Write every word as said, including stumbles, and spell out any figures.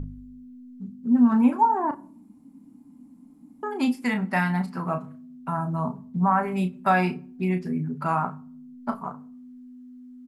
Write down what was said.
でも日本に生きてるみたいな人が、あの、周りにいっぱいいるというか、なんか、